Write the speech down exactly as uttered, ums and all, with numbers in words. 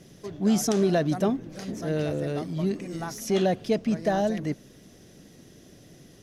huit cent mille habitants. Euh, c'est la capitale des